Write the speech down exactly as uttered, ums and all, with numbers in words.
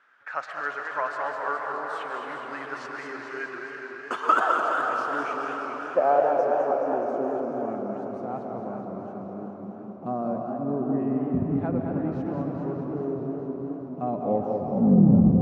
Customers across all verticals, you know, we believe this to be a good solution. Chat and some service providers, some SaaS providers. Uh, we, we have a pretty strong vertical uh, offer.